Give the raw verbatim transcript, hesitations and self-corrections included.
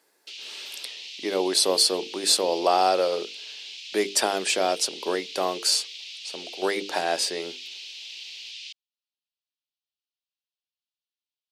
You know, we saw some, we saw a lot of big time shots, some great dunks, some great passing.